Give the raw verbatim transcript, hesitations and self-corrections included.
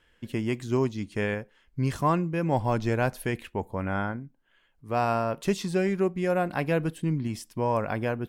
که یک زوجی که میخوان به مهاجرت فکر بکنن و چه چیزایی رو بیارن، اگر بتونیم لیست بار، اگر